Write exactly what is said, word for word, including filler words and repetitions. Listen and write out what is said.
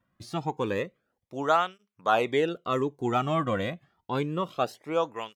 শিষ্যসকলে পুৰাণ, বাইবেল আৰু কোৰাণৰ দৰে অন্য শাস্ত্ৰীয় গ্ৰন্থ